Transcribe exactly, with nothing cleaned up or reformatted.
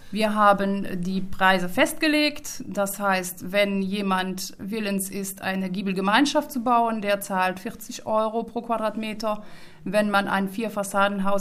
Wir haben die Preise festgelegt. Das heißt, wenn jemand willens ist, eine Giebelgemeinschaft zu bauen, der zahlt vierzig Euro pro Quadratmeter. Wenn man ein Vierfassadenhaus